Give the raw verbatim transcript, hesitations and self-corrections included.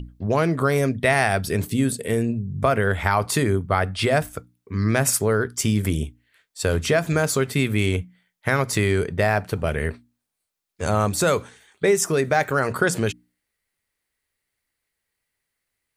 One gram dabs infused in butter how to by Jeff Messler T V. So Jeff Messler T V, how to dab to butter. Um, so basically back around Christmas,